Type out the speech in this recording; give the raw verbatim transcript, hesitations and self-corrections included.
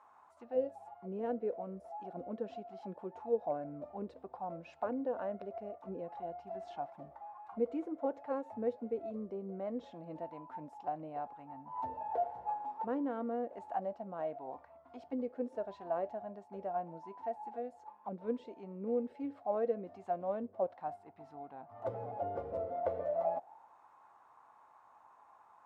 Festivals nähern wir uns ihren unterschiedlichen Kulturräumen und bekommen spannende Einblicke in ihr kreatives Schaffen. Mit diesem Podcast möchten wir Ihnen den Menschen hinter dem Künstler näher bringen. Mein Name ist Annette Mayburg. Ich bin die künstlerische Leiterin des Niederrhein Musikfestivals und wünsche Ihnen nun viel Freude mit dieser neuen Podcast-Episode.